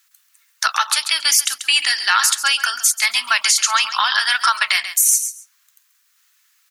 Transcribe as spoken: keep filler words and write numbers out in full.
The objective is to be the last vehicle standing by destroying all other combatants.